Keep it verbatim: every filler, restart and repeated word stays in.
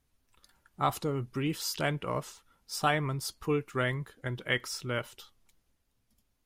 After a brief standoff, Simonds pulled rank and X left.